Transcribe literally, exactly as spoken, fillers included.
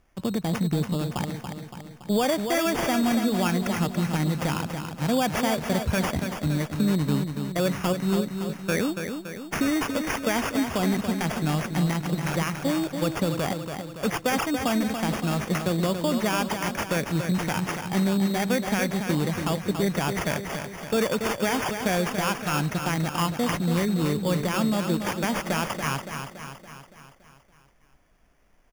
What if there was someone who wanted to help you find a job? Not a website, but a person in your community that would help you for free? Choose Express Employment Professionals, and that's exactly what you'll get. Express Employment Professionals is the local jobs expert you can trust, and they never charge a fee to help with your job search. Go to express pros dot com to find the office near you or download the Express Jobs app.